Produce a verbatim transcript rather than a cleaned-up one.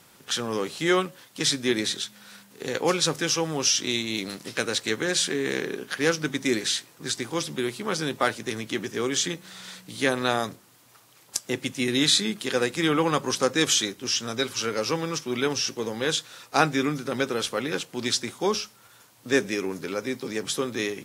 ξενοδοχείων και συντήρησης. Ε, όλες αυτές όμως οι, οι κατασκευές ε, χρειάζονται επιτήρηση. Δυστυχώς στην περιοχή μας δεν υπάρχει τεχνική επιθεώρηση για να επιτηρήσει και κατά κύριο λόγο να προστατεύσει τους συναδέλφους εργαζόμενους που δουλεύουν στις υποδομές αν τηρούνται τα μέτρα ασφαλείας, που δυστυχώς δεν τηρούνται. Δηλαδή το διαπιστώνεται